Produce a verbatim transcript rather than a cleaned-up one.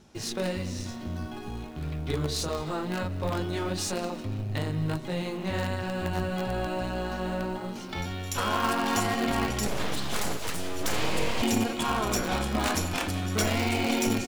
Space, you're so hung up on yourself and nothing else. I like it. In the power of my brain.